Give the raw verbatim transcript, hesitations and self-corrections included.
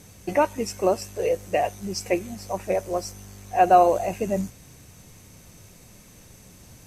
I got this close to it that the strangeness of it was at all evident.